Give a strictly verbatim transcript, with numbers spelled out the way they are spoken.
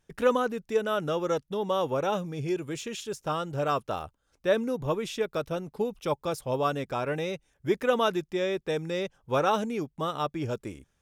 વિક્રમાદિત્યના નવરત્નોમાં વરાહમિહિર વિશિષ્ટ સ્થાન ધરાવતા, તેમનું ભવિષ્ય કથન ખૂબ ચોક્કસ હોવાને કારણે વિક્રમાદિત્યએ તેમને વરાહની ઉપમા આપી હતી.